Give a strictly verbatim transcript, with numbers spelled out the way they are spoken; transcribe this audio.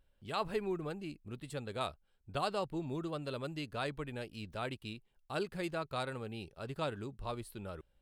యాభై మూడు మంది మృతి చెందగా, దాదాపు మూడు వందల మంది గాయపడిన ఈ దాడికి అల్ ఖైదా కారణమని అధికారులు భావిస్తున్నారు.